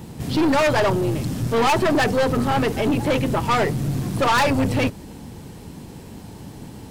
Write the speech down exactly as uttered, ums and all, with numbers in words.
She knows I don't mean it. But a lot of times I blow up in comments and he takes it to heart. So I would take